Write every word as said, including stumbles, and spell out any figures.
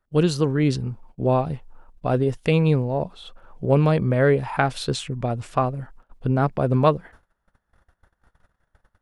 What is the reason why, by the Athenian laws, one might marry a half-sister by the father, but not by the mother?